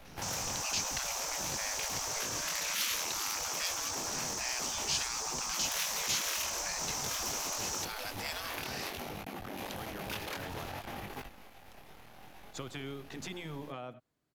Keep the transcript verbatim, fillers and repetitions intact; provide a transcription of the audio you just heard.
So to continue uh